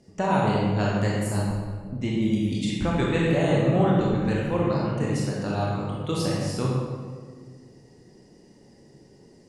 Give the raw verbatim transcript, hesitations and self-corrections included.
tale l'altezza degli edifici, proprio perché è molto più performante rispetto all'arco tutto sesto